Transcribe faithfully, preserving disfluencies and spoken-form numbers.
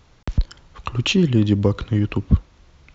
включи леди баг на ютуб